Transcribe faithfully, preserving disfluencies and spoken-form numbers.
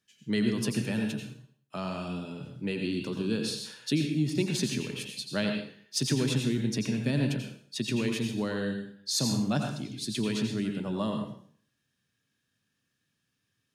maybe they'll take advantage of it. Uh, maybe they'll do this. So you, you think of situations, right? Situations where you've been taken advantage of, situations where someone left you, situations where you've been alone.